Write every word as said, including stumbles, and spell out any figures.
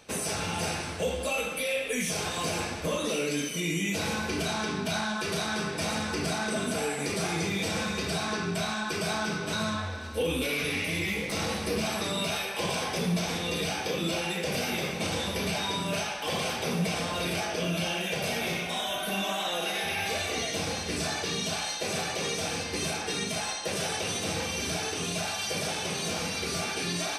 हो करके इशारा हो लड़की ओ लड़की